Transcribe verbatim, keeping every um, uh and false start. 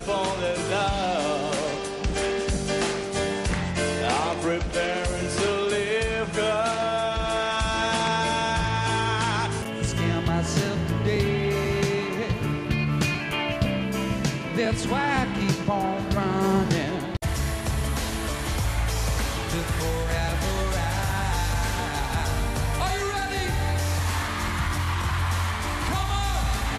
Fall in love. I'm preparing to live good. Scare myself today. That's why I keep on running to forever. Are you ready? Come on!